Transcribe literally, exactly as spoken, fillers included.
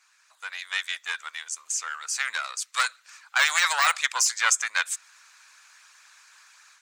than he maybe did when he was in the service. Who knows? But, I mean, we have a lot of people suggesting that